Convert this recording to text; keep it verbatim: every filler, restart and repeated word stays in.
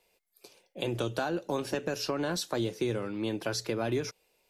En total once personas fallecieron, mientras que varios fueron heridos.